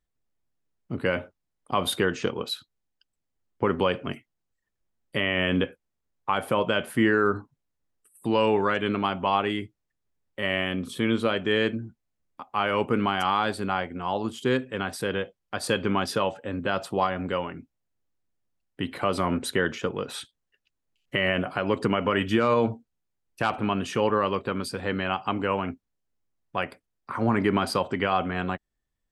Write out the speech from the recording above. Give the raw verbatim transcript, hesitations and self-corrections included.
Okay. I was scared shitless, put it blatantly. And I felt that fear flow right into my body. And as soon as I did, I opened my eyes and I acknowledged it. And I said it, I said to myself, and that's why I'm going, because I'm scared shitless. And I looked at my buddy Joe, tapped him on the shoulder. I looked at him and said, hey man, I'm going. Like, I want to give myself to God, man. Like,